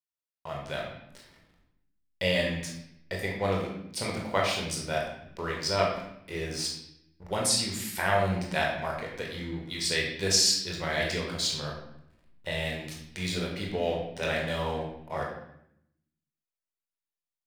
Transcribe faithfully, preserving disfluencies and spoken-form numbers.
on them. And I think one of the, some of the questions that brings up is once you've found that market that you you say, this is my ideal customer, and these are the people that I know are